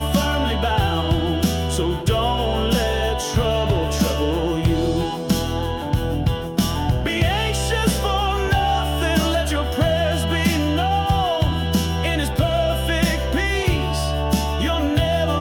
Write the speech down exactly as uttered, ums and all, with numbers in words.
firmly bound, so don't let trouble trouble you. Be anxious for nothing, let your prayers be known. In His perfect peace, you'll never